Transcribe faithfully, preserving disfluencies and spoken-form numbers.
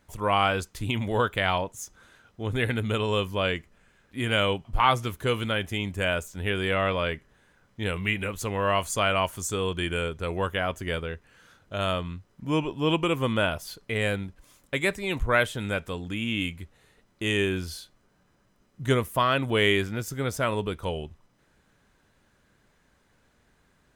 authorized team workouts when they're in the middle of, like, you know, positive COVID nineteen tests, and here they are, like, you know, meeting up somewhere off-site, off facility to, to work out together. Um, a little, little bit of a mess. And I get the impression that the league is going to find ways, and this is going to sound a little bit cold,